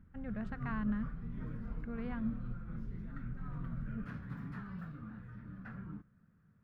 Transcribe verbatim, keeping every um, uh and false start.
มันหยุดราชการนะดูหรือยัง